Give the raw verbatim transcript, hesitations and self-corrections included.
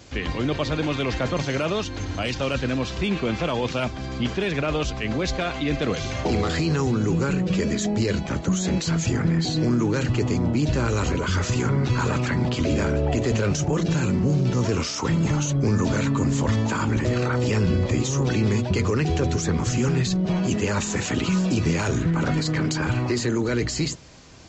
Hoy no pasaremos de los catorce grados, a esta hora tenemos cinco en Zaragoza y tres grados en Huesca y en Teruel. Imagina un lugar que despierta tus sensaciones, un lugar que te invita a la relajación, a la tranquilidad, que te transporta al mundo de los sueños, un lugar confortable, radiante y sublime que conecta tus emociones y te hace feliz, ideal para descansar. Ese lugar existe.